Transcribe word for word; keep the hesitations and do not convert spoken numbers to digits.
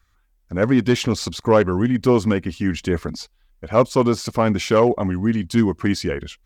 And every additional subscriber really does make a huge difference. It helps others to find the show, and we really do appreciate it.